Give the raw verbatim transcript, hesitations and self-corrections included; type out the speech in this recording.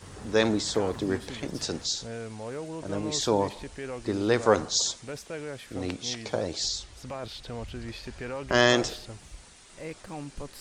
Then we saw the repentance, and then we saw deliverance in each case. And